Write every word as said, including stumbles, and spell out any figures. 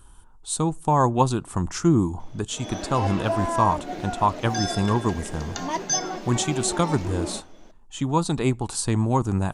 So far was it from true that she could tell him every thought and talk everything over with him. When she discovered this, she wasn't able to say more than that